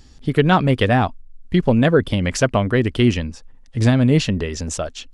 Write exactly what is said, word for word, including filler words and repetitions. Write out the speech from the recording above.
He could not make it out. People never came except on great occasions, examination days and such.